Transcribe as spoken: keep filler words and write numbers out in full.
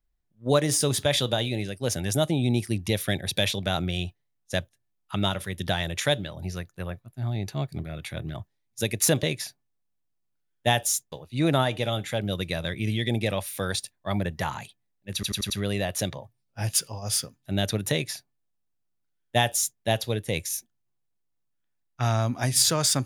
what is so special about you? And he's like, listen, there's nothing uniquely different or special about me, except I'm not afraid to die on a treadmill. And he's like, they're like, what the hell are you talking about, a treadmill? He's like, it's Simp Aches. That's, if you and I get on a treadmill together, either you're going to get off first or I'm going to die. It's, it's really that simple. That's awesome. And that's what it takes. That's, that's what it takes. Um, I saw something